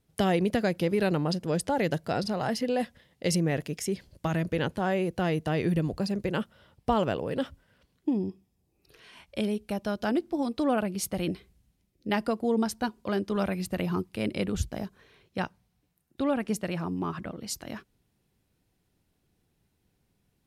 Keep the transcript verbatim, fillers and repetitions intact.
Tai mitä kaikkea viranomaiset voisi tarjota kansalaisille esimerkiksi parempina tai, tai, tai yhdenmukaisempina palveluina. Hmm. Eli tota, nyt puhun tulorekisterin näkökulmasta. Olen tulorekisterihankkeen edustaja ja tulorekisterihan on mahdollistaja.